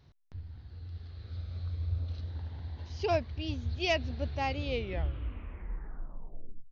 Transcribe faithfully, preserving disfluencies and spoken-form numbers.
Все, пиздец батарея.